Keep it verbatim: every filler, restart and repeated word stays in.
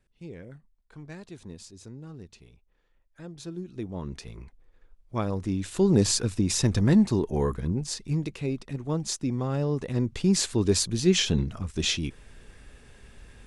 Here, combativeness is a nullity, absolutely wanting, while the fullness of the sentimental organs indicate at once the mild and peaceful disposition of the sheep.